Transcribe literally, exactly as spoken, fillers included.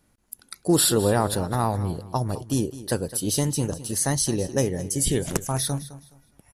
故事围绕着纳奥米·奥美蒂这个极先进的第三系列类人机器人发生。